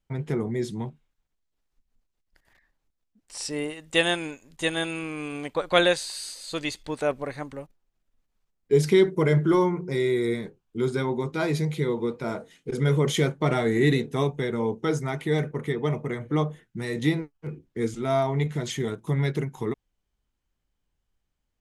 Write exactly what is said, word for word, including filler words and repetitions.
lo mismo. Sí, tienen, tienen, ¿cu- ¿cuál es su disputa, por ejemplo? Es que, por ejemplo, eh, los de Bogotá dicen que Bogotá es mejor ciudad para vivir y todo, pero pues nada que ver, porque, bueno, por ejemplo, Medellín es la única ciudad con metro en Colombia.